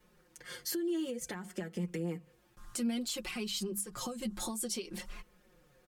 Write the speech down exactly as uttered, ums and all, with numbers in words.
सुनिए ये स्टाफ क्या कहते हैं। Dementia patients are COVID positive.